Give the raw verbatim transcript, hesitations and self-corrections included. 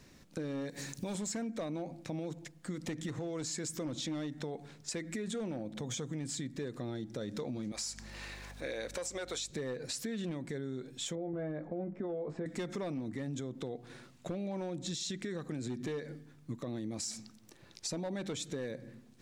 えー、農村センターの多目的法律施設との違いと設計上の特色について伺いたいと思います。えー、ふたつめとしてステージにおける照明・音響設計プランの現状と今後の実施計画について伺います。さんばんめとして